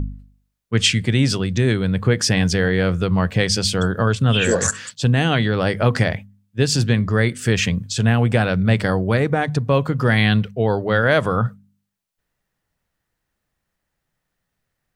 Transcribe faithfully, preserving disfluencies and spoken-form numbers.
which you could easily do in the quicksands area of the Marquesas or, or another sure. area. So now you're like, okay, this has been great fishing. So now we got to make our way back to Boca Grande or wherever.